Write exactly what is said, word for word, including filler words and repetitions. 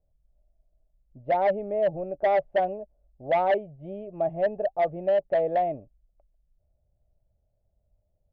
जाहिमे हुनका संग वाई जी महेंद्र अभिनय कयलनि।